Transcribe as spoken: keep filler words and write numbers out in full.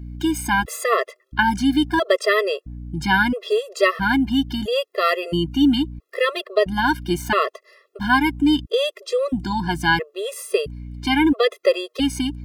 के साथ साथ आजीविका बचाने, जान भी जहान भी के लिए कार्यनीति में क्रमिक बदलाव के साथ भारत ने एक जून दो हज़ार बीस से चरणबद्ध तरीके से